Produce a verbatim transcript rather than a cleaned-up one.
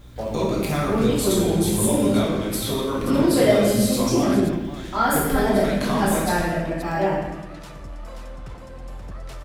Open tools for local governments to deliver privacy licenses online.